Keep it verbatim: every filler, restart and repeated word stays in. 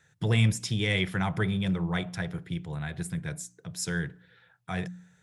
blames T A for not bringing in the right type of people. And I just think that's absurd. I